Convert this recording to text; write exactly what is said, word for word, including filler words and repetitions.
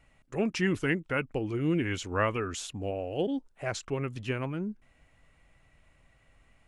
"Don't you think that balloon is rather small?" asked one of the gentlemen.